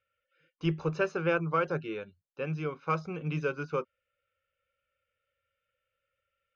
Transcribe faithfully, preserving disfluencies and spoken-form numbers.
Die Prozesse werden weitergehen, denn sie umfassen in dieser Situation